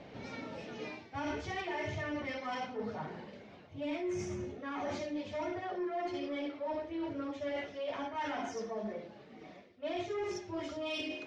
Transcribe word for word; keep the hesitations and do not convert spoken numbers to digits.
Dzisiaj się była więc na osiemdziesiąte urodziny kupił wnuczek jej aparat słuchowy. Miesiąc później